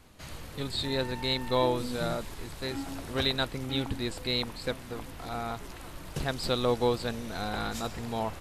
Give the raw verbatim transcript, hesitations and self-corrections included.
You'll see as the game goes, uh, there's really nothing new to this game except the uh, Temsa logos and uh, nothing more.